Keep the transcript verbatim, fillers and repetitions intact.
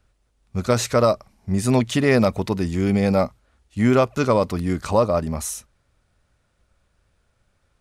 昔から水のきれいなことで有名なユーラップ川という川があります。